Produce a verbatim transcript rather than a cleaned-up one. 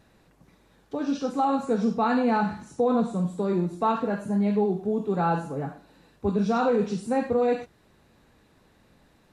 Požeško-slavonska županija s ponosom stoji uz Pakrac na njegovu putu razvoja, podržavajući sve projekte